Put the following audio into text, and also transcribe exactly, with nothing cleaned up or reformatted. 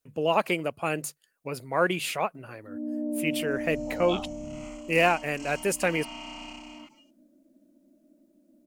blocking the punt was Marty Schottenheimer, future head coach. Wow. Yeah, and at this time he's